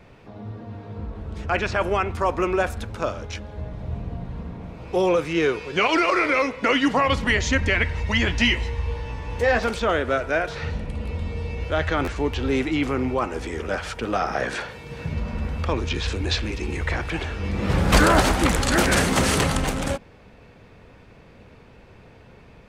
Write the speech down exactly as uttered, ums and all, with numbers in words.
I just have one problem left to purge. All of you. No, no, no, no! No, you promised me a ship, Danik. We had a deal. Yes, I'm sorry about that. But I can't afford to leave even one of you left alive. Apologies for misleading you, Captain.